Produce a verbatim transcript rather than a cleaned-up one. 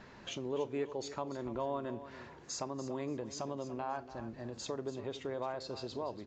Little vehicles coming and going, and some of them winged and some of them not, and, and it's sort of been the history of I S S as well. We